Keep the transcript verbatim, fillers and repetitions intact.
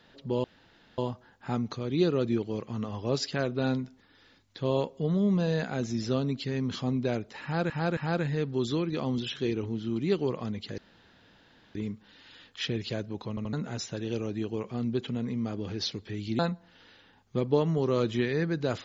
با همکاری رادیو قرآن آغاز کردند تا عموم عزیزانی که میخوان در طرح طرح بزرگ آموزش غیر حضوری قرآن کریم شرکت بکنن از طریق رادیو قرآن بتونن این مباحث رو پیگیری کنن و با مراجعه به دفعه